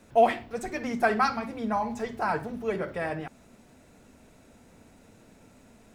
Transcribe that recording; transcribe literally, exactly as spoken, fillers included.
โอ๊ยแล้วฉันก็ดีใจมากมั้งที่มีน้องใช้จ่ายฟุ่มเฟือยแบบแกเนี่ย